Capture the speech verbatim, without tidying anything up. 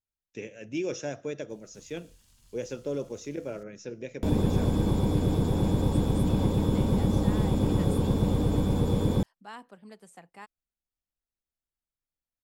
te digo ya después de esta conversación, voy a hacer todo lo posible para organizar un viaje para ir allá. Vas, por ejemplo, te acercás